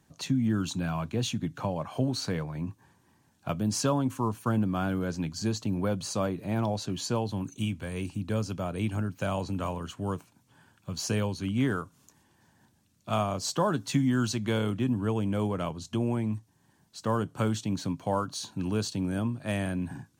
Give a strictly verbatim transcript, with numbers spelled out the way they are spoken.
two years now. I guess you could call it wholesaling. I've been selling for a friend of mine who has an existing website and also sells on eBay. He does about eight hundred thousand dollars worth of sales a year. Uh, started two years ago, didn't really know what I was doing. Started posting some parts and listing them, and